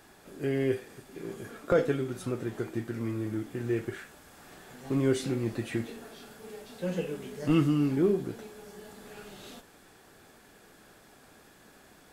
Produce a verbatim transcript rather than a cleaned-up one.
И Катя любит смотреть, как ты пельмени лепишь. У нее слюни течут. Тоже любит, да? Угу, любит.